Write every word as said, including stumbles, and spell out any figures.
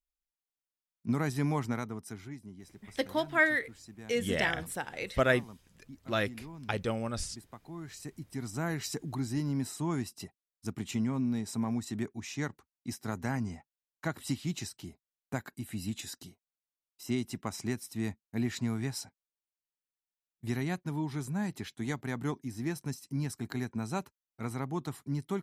The cool part is yeah. the downside. But I, like, I don't want to... Беспокоишься и терзаешься угрызениями совести за причиненные самому себе ущерб и страдания, как психические, так и физические. Все эти последствия лишнего веса. Вероятно, вы уже знаете, что я приобрел известность несколько лет назад, разработав не только